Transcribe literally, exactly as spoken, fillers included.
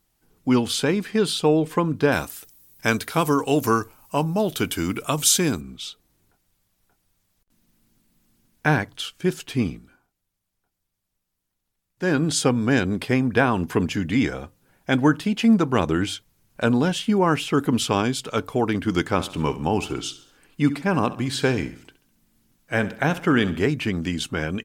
will save his soul from death and cover over a multitude of sins. Acts fifteen. Then some men came down from Judea, and were teaching the brothers, "Unless you are circumcised according to the custom of Moses, you cannot be saved." And after engaging these men